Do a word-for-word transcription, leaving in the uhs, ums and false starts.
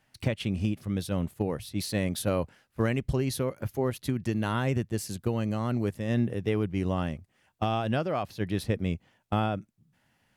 catching heat from his own force. He's saying, so for any police or force to deny that this is going on within, they would be lying. Uh, another officer just hit me. Um,